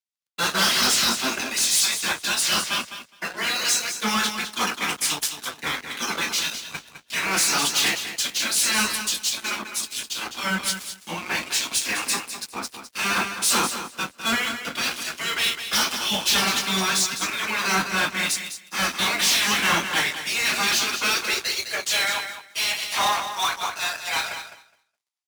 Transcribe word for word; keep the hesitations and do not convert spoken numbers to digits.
That has happened, and this is something that does happen. And realistic guys, we've got to be thoughtful, okay? We've got to make sure get ourselves checked, to yourself, to suburbs, or make substances. Uh, so, the very, the the very alcohol challenge, guys, I'm going to do one of that burpees. Uh, I'm going to show you now, okay? The innovation of the burpee that you can do if you can't quite got that together.